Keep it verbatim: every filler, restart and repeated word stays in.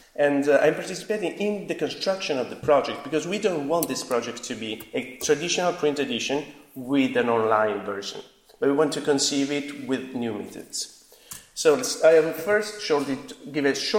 And uh, I'm participating in the construction of the project because we don't want this project to be a traditional print edition with an online version, but we want to conceive it with new methods. So I will first shortly give a short